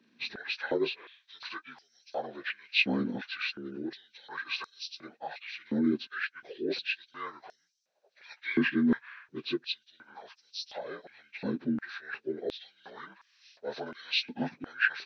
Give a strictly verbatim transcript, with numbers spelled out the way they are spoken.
Tages für die Fahrer zweiundachtzigsten Minute. Dadurch ist er jetzt zu dem Achtelfinale jetzt echt einen großen Schritt näher gekommen. Wir stehen mit siebzehn Punkten auf Platz drei und haben drei Punkte Vorsprung auf neun, weil von den ersten acht Mannschaften